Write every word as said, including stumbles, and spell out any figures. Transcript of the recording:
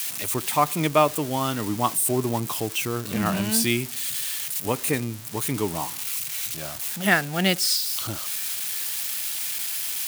if we're talking about the one, or we want for the one culture in mm-hmm. our M C, what can what can go wrong? Yeah, man, when it's